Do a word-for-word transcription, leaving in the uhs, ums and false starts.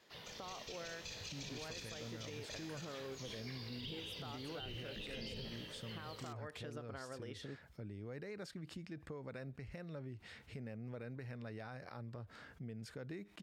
thought work, what it's like to date a coach, his thoughts about coaching, how thought work shows up in our relation. Og lever. I dag der skal vi kigge lidt på, hvordan behandler vi hinanden, hvordan behandler jeg andre mennesker. Og det